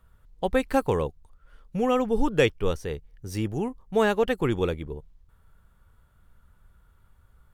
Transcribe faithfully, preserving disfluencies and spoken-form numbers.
অপেক্ষা কৰক, মোৰ আৰু বহুত দায়িত্ব আছে যিবোৰ মই আগতে কৰিব লাগিব।